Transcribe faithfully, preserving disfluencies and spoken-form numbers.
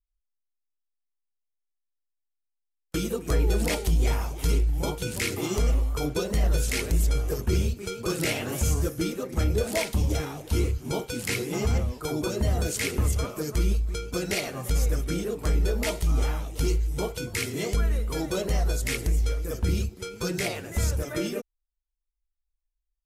Either bring the monkey out, hit monkey with it, go bananas with the beat, bananas. The beat will bring the monkey out, get monkey with it, go bananas with the beat, bananas. The beat will bring the monkey out, get monkey with it, go bananas with the beat, bananas. The beat.